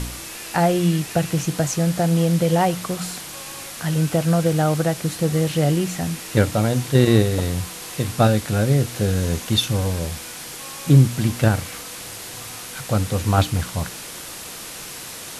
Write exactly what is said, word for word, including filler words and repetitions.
Hay participación también de laicos al interno de la obra que ustedes realizan. Ciertamente el padre Claret eh, quiso implicar a cuantos más mejor.